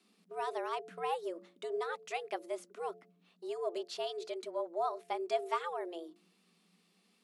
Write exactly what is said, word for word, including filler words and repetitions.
Brother, I pray you, do not drink of this brook. You will be changed into a wolf and devour me.